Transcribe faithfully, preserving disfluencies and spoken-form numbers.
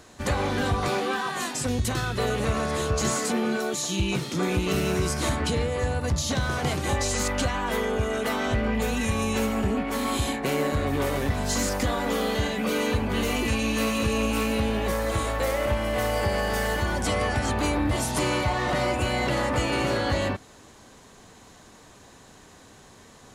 Don't know why, sometimes it hurts just to know she breathes. Yeah, but Johnny, she's got what I need. Yeah, but she's gonna let me bleed. Yeah, I'll just be misty-eyed again and be limp.